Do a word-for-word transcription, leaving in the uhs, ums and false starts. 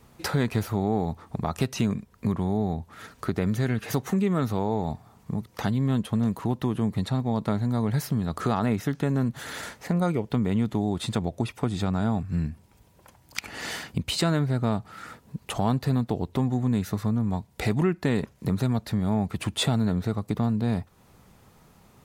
터에 계속 마케팅으로 그 냄새를 계속 풍기면서 다니면 저는 그것도 좀 괜찮을 것 같다는 생각을 했습니다. 그 안에 있을 때는 생각이 없던 메뉴도 진짜 먹고 싶어지잖아요. 음. 이 피자 냄새가 저한테는 또 어떤 부분에 있어서는 막 배부를 때 냄새 맡으면 좋지 않은 냄새 같기도 한데